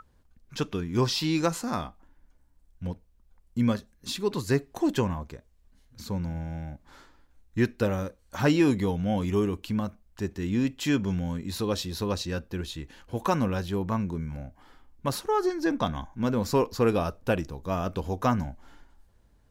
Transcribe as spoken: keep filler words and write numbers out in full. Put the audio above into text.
ちょっと吉井がさ、もう今仕事絶好調なわけ。その言ったら俳優業もいろいろ決まってて YouTube も忙しい忙しいやってるし、他のラジオ番組もまあそれは全然かな、まあでも そ, それがあったりとか、あと他の